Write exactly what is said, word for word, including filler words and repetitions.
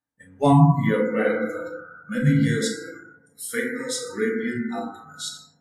In one he appeared that many years ago, the famous Arabian alchemist